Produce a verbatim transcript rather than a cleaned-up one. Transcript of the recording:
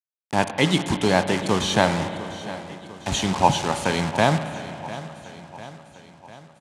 Tehát egyik futójátéktól sem esünk hasra szerintem.